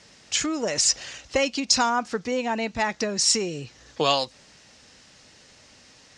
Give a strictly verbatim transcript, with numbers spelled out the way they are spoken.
Trulis. Thank you, Tom, for being on Impact O C. Well,